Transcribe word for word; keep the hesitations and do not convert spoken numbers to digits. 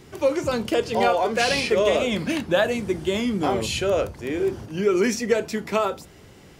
Focus on catching oh, up, but I'm that ain't shook. the game. That ain't the game, though. I'm shook, dude. You, at least you got two cups.